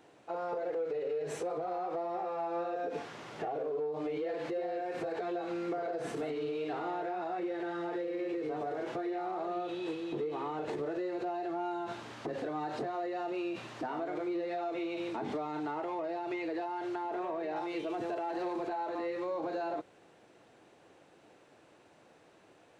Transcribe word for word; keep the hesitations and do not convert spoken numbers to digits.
स्वभावात् करोमि यद्यत् सकलं परस्मै नारायणाय समर्पयामि। श्रीमहास्फुरदेवताय नमः। छत्रमाच्छादयामि चामरकमिदयामि अश्वान्नारोहयामि गजान्नारोहयामि समस्तराजोपचार देवोपचार